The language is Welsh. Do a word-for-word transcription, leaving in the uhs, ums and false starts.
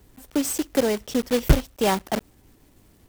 Pwysigrwydd cydweithrediad ar